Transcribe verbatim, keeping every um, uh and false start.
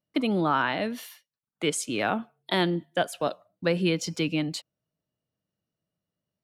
Marketing Live this year, and that's what we're here to dig into.